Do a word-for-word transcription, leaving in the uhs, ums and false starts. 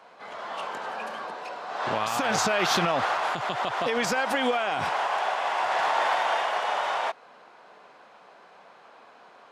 Wow. Sensational. It was everywhere.